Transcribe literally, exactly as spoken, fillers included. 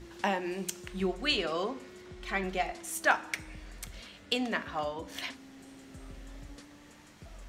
um, your wheel can get stuck in that hole.